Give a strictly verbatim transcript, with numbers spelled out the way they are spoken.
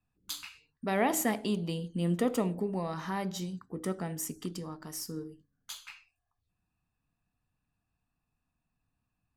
Barasa Idi ni mtoto mkubwa wa Haji kutoka msikiti wa Kasuri.